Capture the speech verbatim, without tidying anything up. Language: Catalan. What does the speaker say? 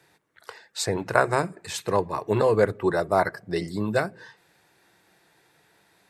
Centrada es troba una obertura d'arc de llinda.